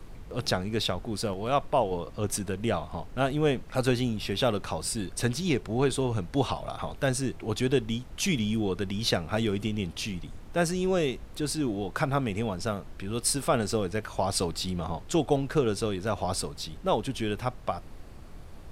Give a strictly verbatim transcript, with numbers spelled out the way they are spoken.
我讲一个小故事，我要爆我儿子的料哈。那因为他最近学校的考试成绩也不会说很不好啦哈，但是我觉得离距离我的理想还有一点点距离。但是因为就是我看他每天晚上，比如说吃饭的时候也在滑手机嘛哈，做功课的时候也在滑手机，那我就觉得他把